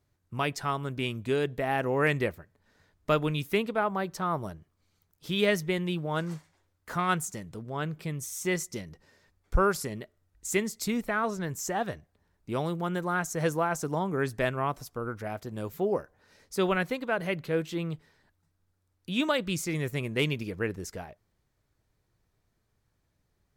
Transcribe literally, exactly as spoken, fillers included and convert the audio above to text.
Mike Tomlin being good, bad, or indifferent. But when you think about Mike Tomlin, he has been the one constant, the one consistent person since two thousand seven. The only one that lasts, has lasted longer is Ben Roethlisberger, drafted in oh four. So when I think about head coaching, you might be sitting there thinking they need to get rid of this guy.